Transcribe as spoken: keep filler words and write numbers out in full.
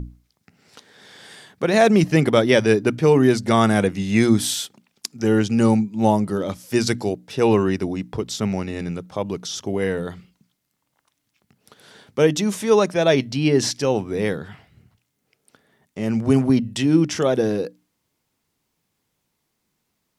But it had me think about, yeah, the, the pillory has gone out of use. There is no longer a physical pillory that we put someone in in the public square. But I do feel like that idea is still there. And when we do try to